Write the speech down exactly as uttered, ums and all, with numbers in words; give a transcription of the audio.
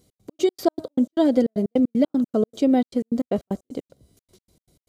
Bu gün saat on iki radələrində Milli Onkologiya Mərkəzində vəfat edib.